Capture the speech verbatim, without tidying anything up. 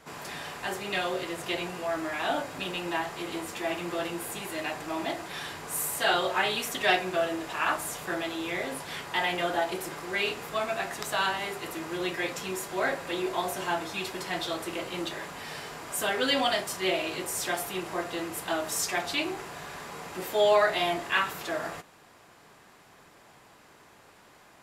As we know, it is getting warmer out, meaning that it is dragon boating season at the moment. So I used to dragon boat in the past for many years, and I know that it's a great form of exercise, it's a really great team sport, but you also have a huge potential to get injured. So I really wanted today to stress the importance of stretching before and after